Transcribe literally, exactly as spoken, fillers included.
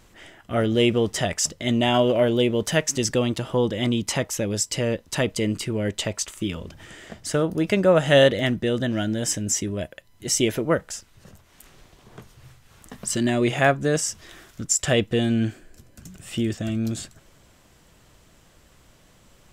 our label text. And now our label text is going to hold any text that was typed into our text field. So we can go ahead and build and run this and see what see if it works. So now we have this. Let's type in a few things.